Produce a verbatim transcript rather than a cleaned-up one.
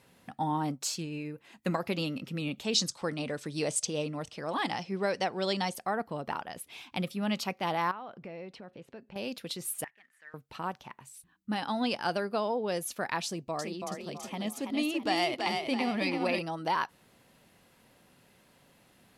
on to the marketing and communications coordinator for U S T A North Carolina, who wrote that really nice article about us. And if you want to check that out, go to our Facebook page, which is Second Serve Podcast. My only other goal was for Ashley Barty, Barty to play Barty, tennis, with, tennis me, with me, but, but I think I'm going to be waiting on that.